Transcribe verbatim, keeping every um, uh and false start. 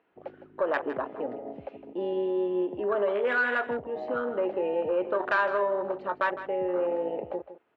con la aplicación. Y, y bueno, yo he llegado a la conclusión de que he tocado mucha parte de